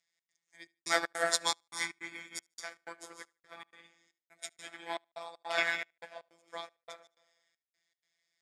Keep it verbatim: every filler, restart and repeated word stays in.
My responsibility I work for the company.